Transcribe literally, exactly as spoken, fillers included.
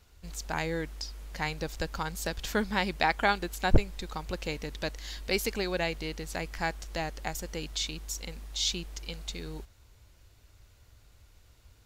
inspired kind of the concept for my background. It's nothing too complicated, but basically what I did is I cut that acetate sheets in sheet into